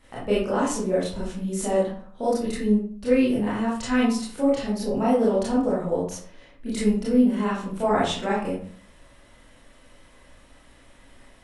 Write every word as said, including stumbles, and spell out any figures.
That big glass of yours, Puffin, he said, holds between three and a half times to four times what my little tumbler holds. Between three and a half and four, I should reckon.